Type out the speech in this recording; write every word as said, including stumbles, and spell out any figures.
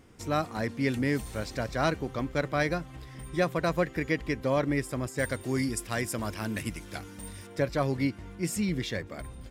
फैसला आईपीएल में भ्रष्टाचार को कम कर पाएगा या फटाफट क्रिकेट के दौर में इस समस्या का कोई स्थायी समाधान नहीं दिखता। चर्चा होगी इसी विषय पर।